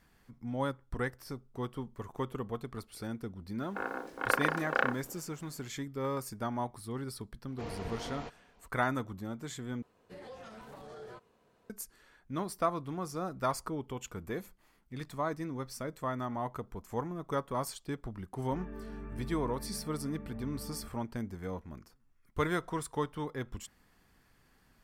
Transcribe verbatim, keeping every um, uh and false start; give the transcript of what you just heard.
Моят проект, който, върху който работя през последната година, последните няколко месеца всъщност реших да си дам малко зор и да се опитам да го завърша в края на годината. Ще видим. Но става дума за daskalo точка dev, или това е един уебсайт, това е една малка платформа, на която аз ще публикувам видеоуроци, свързани предимно с Frontend Development. Първият курс, който е почти